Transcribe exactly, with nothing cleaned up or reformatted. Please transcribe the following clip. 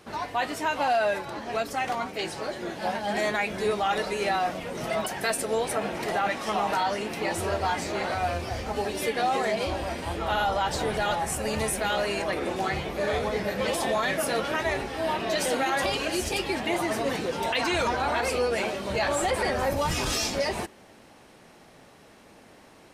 Well, I just have a website on Facebook, and then I do a lot of the uh, festivals. I was out at Carmel Valley Fiesta last year, uh, a couple weeks ago, and uh, last year was out at the Salinas Valley, like the wine food, and missed one. So kind of just around. You take, you take your business with you. I do, right. Absolutely. Yes. Well, listen, I want. Yes.